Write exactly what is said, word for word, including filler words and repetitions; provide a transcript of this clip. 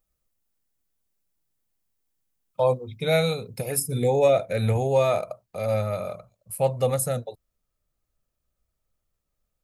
هو المشكلة تحس اللي هو اللي هو آه فضة مثلا.